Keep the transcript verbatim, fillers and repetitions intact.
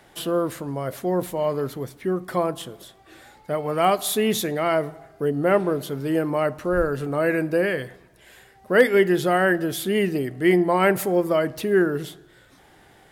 Serve from my forefathers with pure conscience, that without ceasing I have remembrance of thee in my prayers night and day, greatly desiring to see thee, being mindful of thy tears,